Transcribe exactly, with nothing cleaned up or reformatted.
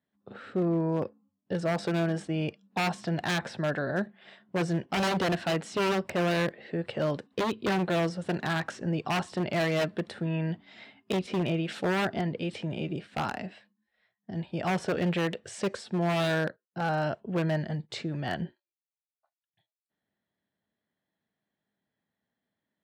who is also known as the Austin Axe Murderer, was an unidentified serial killer who killed eight young girls with an axe in the Austin area between eighteen eighty-four and eighteen eighty-five. And he also injured six more uh, women and two men.